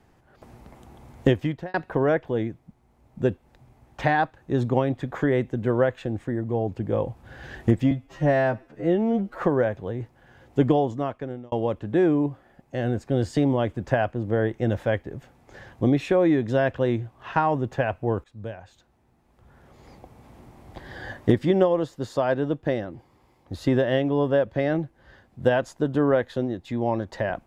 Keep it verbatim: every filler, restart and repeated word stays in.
If you tap correctly, the tap is going to create the direction for your gold to go. If you tap incorrectly, the gold's not going to know what to do, and it's going to seem like the tap is very ineffective. Let me show you exactly how the tap works best. If you notice the side of the pan, you see the angle of that pan? That's the direction that you want to tap.